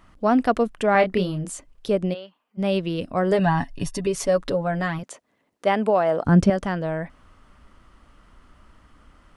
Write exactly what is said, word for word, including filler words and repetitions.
One cup of dried beans, kidney, navy, or lima is to be soaked overnight. Then boil until tender.